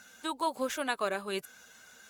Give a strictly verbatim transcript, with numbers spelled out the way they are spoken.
যোগ্য ঘোষণা করা হয়েছে।